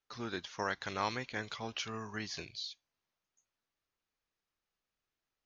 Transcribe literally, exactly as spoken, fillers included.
included for economic and cultural reasons.